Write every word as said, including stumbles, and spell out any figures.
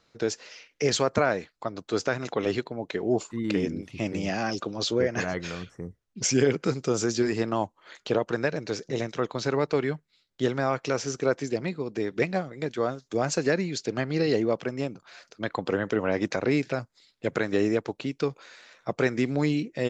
Entonces, eso atrae. Cuando tú estás en el colegio, como que, uff, qué Sí, sí, sí. genial, cómo Qué suena, crack, ¿no? Sí. ¿cierto? Entonces yo dije, no, quiero aprender. Entonces él entró al conservatorio y él me daba clases gratis de amigo, de venga, venga, yo, a- yo voy a ensayar y usted me mira y ahí va aprendiendo. Entonces me compré mi primera guitarrita y aprendí ahí de a poquito. Aprendí muy,